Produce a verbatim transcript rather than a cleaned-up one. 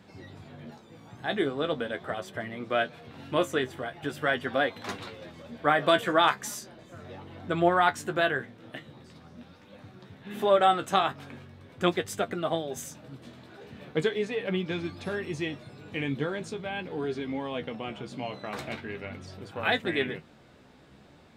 I do a little bit of cross training, but mostly it's ri just ride your bike. Ride a bunch of rocks. The more rocks, the better. Float on the top. Don't get stuck in the holes. But so is it, I mean, does it turn, is it an endurance event or is it more like a bunch of small cross country events as far as I think of it,